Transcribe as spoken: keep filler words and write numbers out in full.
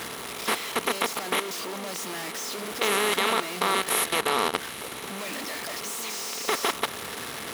Les salud como snacks. Yo creo que es lo mejor. Bueno, ya cállese.